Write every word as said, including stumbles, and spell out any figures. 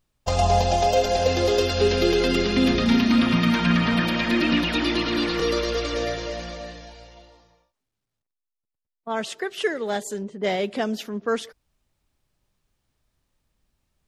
Our scripture lesson today comes from First